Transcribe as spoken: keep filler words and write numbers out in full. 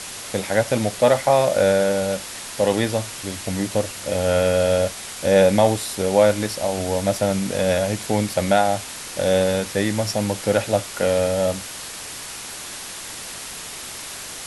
في الحاجات المقترحة، آه، ترابيزة للكمبيوتر، آه، آه، ماوس وايرلس، أو مثلا آه، هيدفون سماعة. آه، تلاقيه مثلا مقترح لك آه،